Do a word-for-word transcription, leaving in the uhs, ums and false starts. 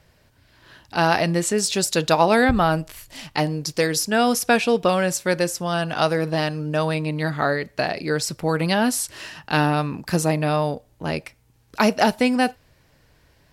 Uh, and this is just a dollar a month, and there's no special bonus for this one other than knowing in your heart that you're supporting us. Um, 'cause I know, like, I, a thing that